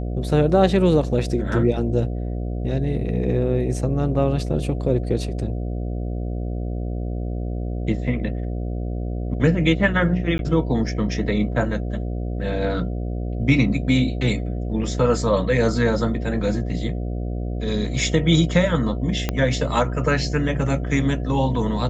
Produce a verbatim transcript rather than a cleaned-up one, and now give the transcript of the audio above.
Bu sefer de aşırı uzaklaştı gitti bir anda. Yani e, insanların davranışları çok garip gerçekten. Kesinlikle. Mesela geçenlerde şöyle bir şey okumuştum şeyde internette. Ee, bilindik bir şey, uluslararası alanda yazı yazan bir tane gazeteci. Ee, işte bir hikaye anlatmış. Ya işte arkadaşların ne kadar kıymetli olduğunu,